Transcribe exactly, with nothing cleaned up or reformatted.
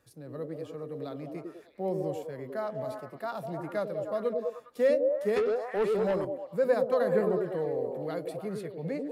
στην Ευρώπη και σε όλο τον πλανήτη, ποδοσφαιρικά, μπασκετικά, αθλητικά τέλος πάντων και, και όχι μόνο. Βέβαια τώρα Γιώργο που, το, που ξεκίνησε η εκπομπή,